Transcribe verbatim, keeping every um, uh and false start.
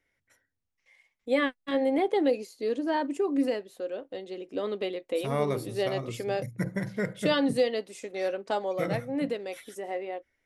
Yani ne demek istiyoruz abi? Çok güzel bir soru. Öncelikle onu belirteyim. Sağ Bunun olasın, sağ üzerine olasın. düşünme, şu an üzerine düşünüyorum tam olarak. Ne demek bize her yer?